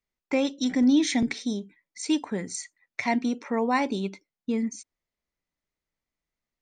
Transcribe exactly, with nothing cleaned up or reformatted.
The ignition key sequence can be provided in